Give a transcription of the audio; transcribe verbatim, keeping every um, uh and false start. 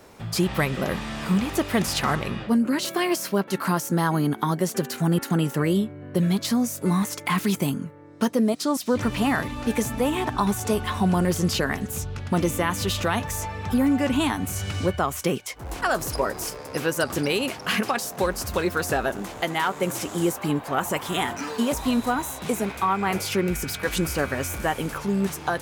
Jeep Wrangler, who needs a Prince Charming? When brush fire swept across Maui in August of twenty twenty-three, the Mitchells lost everything. But the Mitchells were prepared because they had Allstate Homeowners Insurance. When disaster strikes, you're in good hands with Allstate. I love sports. If it was up to me, I'd watch sports twenty-four seven. And now, thanks to E S P N Plus, I can. E S P N Plus is an online streaming subscription service that includes a